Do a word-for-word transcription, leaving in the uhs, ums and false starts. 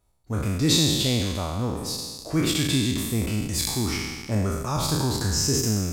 When conditions change without notice, quick strategic thinking is crucial, and with obstacles consistently